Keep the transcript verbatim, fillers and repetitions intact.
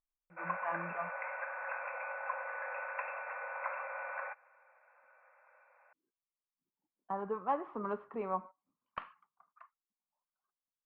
d'incontro. Adesso me lo scrivo.